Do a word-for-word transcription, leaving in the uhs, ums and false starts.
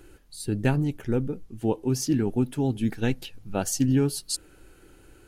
Ce dernier club voit aussi le retour du Grec Vassilios Stoichkos.